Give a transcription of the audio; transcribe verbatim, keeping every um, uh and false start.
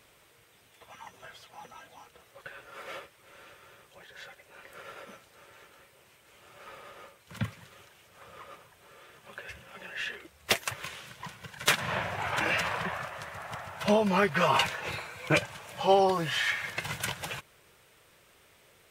Going on this one, I want. Okay. Wait a second. Okay, I'm gonna shoot. Oh my God. Holy shit.